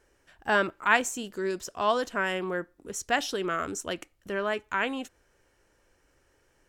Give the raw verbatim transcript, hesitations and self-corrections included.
Um, I see groups all the time where, especially moms, like they're like, I need